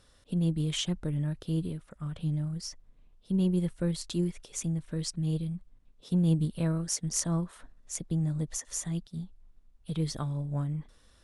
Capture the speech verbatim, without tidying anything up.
He may be a shepherd in Arcadia for aught he knows. He may be the first youth kissing the first maiden. He may be Eros himself, sipping the lips of Psyche. It is all one.